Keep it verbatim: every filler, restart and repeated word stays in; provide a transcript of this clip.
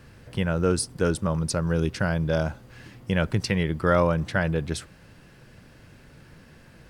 You know, those those moments I'm really trying to, you know, continue to grow and trying to just